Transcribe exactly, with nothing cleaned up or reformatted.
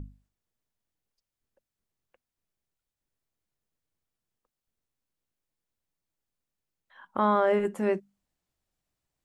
Aa, evet evet.